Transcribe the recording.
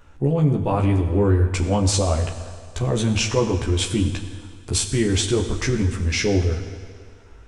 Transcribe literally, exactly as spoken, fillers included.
Rolling the body of the warrior to one side, Tarzan struggled to his feet, the spear still protruding from his shoulder.